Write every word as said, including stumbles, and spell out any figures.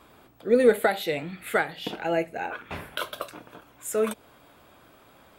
really refreshing, fresh. I like that. So